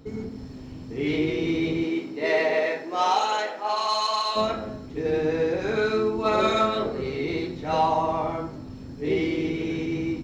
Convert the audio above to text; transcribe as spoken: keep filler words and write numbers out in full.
He deaf my heart to worldly charms.